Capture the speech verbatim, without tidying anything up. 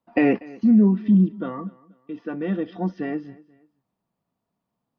est sino-philippin et sa mère est française.